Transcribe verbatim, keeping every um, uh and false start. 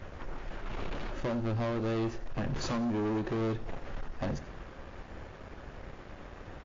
fun for the holidays, and the songs are really good, and it's